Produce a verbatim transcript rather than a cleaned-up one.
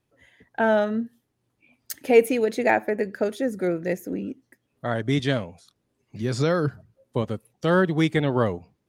Um, K T, what you got for the coaches group this week? All right, B Jones. Yes, sir. For the third week in a row,